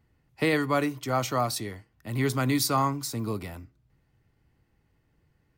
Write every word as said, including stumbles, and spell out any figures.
Hey everybody, Josh Ross here, and here's my new song, Single Again.